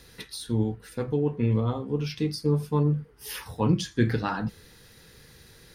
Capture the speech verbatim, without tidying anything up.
Rückzug verboten war, wurde stets nur von Front begradigt.